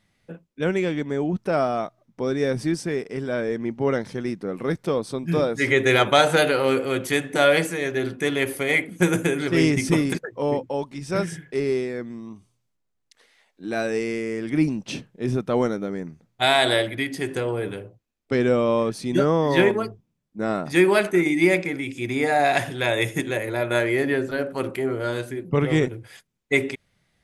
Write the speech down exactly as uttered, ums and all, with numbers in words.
La única que me gusta, podría decirse, es la de Mi Pobre Angelito. El resto son De todas. que te la pasan o- ochenta veces en el Telefe del Sí, sí. veinticuatro. O, o quizás em, la del Grinch. Esa está buena también. Ah, la del Grinch está buena. Pero si Yo, yo no, igual, nada. yo igual te diría que elegiría la de la, de la navideña, ¿sabes por qué? Me va a decir, ¿Por no, qué? pero